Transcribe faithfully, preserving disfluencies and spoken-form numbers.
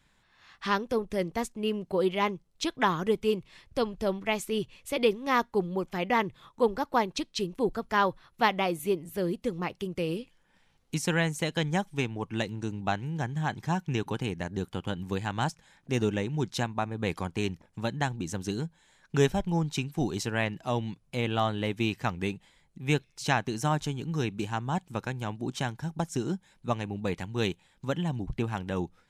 Hãng thông tấn Tasnim của Iran trước đó đưa tin Tổng thống Raisi sẽ đến Nga cùng một phái đoàn gồm các quan chức chính phủ cấp cao và đại diện giới thương mại kinh tế. Israel sẽ cân nhắc về một lệnh ngừng bắn ngắn hạn khác nếu có thể đạt được thỏa thuận với Hamas để đổi lấy một trăm ba mươi bảy con tin vẫn đang bị giam giữ. Người phát ngôn chính phủ Israel, ông Elon Levy khẳng định việc trả tự do cho những người bị Hamas và các nhóm vũ trang khác bắt giữ vào ngày bảy tháng mười vẫn là mục tiêu hàng đầu